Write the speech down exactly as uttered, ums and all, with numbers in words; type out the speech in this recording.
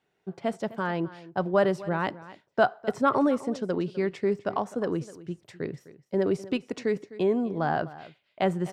testifying of what is right. But it's not only essential that we hear truth, but also that we speak truth and that we speak the truth in love as this